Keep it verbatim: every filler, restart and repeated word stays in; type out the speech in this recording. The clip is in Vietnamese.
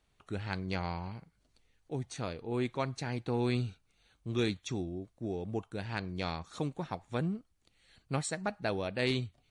cửa hàng nhỏ. Ôi trời ơi, con trai tôi, người chủ của một cửa hàng nhỏ không có học vấn. Nó sẽ bắt đầu ở đây